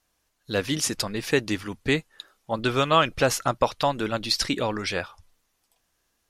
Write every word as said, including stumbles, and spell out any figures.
La ville s'est en effet développée en devenant une place importante de l'industrie horlogère.